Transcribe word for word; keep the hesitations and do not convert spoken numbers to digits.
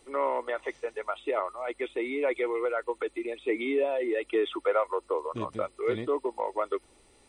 no me afecten demasiado, ¿no? Hay que seguir, hay que volver a competir enseguida y hay que superarlo todo, ¿no? Tanto esto como cuando